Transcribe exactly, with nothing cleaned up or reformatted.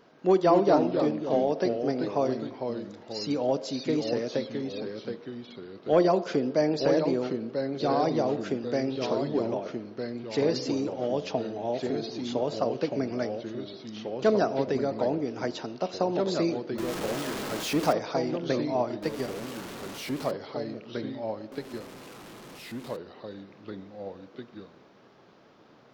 沒有人斷我的命去，是我自己寫的。我有權柄寫了，也有權柄取回來。這是我從我父所受的命令。今日我哋嘅講員係陳德修牧師，主題係另外的羊。主題係另外的羊。主題係另外的羊。